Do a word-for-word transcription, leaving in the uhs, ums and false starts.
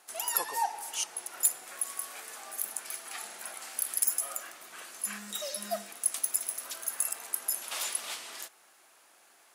Coco.